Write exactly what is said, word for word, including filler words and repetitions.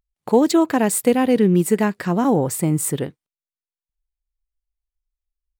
工場から捨てられる水が川を汚染する。